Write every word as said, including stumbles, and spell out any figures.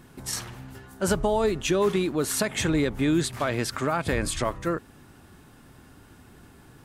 As a boy, Jody was sexually abused by his karate instructor